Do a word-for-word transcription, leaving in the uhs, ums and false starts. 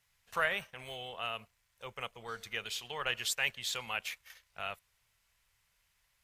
pray, and we'll um, open up the word together. So, Lord, I just thank you so much uh,